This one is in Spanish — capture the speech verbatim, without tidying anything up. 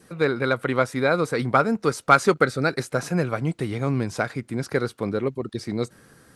de de la privacidad, o sea, invaden tu espacio personal. Estás en el baño y te llega un mensaje y tienes que responderlo porque si no